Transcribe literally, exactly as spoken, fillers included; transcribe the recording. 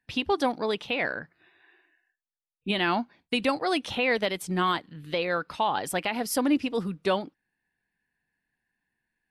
people don't really care. You know, they don't really care that it's not their cause. Like I have so many people who don't